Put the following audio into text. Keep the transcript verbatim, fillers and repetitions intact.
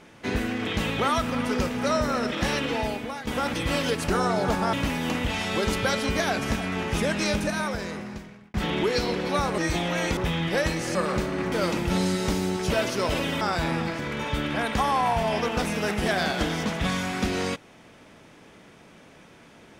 Welcome to the third annual Black Country Music Girl with special guests Cynthia Talley, Will Glover, Hey Sir, Special Times, and all the rest of the cast.